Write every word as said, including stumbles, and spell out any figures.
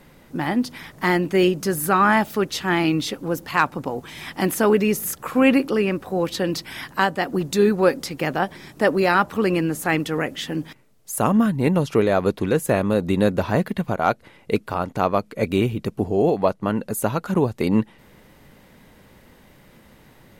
And the desire for change was palpable. And so it is critically important uh, that we do work together, that we are pulling in the same direction. සාමාන්‍යයෙන් ඔස්ට්‍රේලියාව තුළ සෑම දින දහයකට වරක් එක් කාන්තාවක් ඇගේ හිටපු හෝ වත්මන් සහකරු අතින්